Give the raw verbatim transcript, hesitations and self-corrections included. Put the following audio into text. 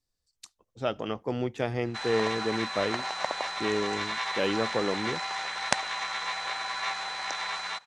o sea, conozco mucha gente de mi país que, que ha ido a Colombia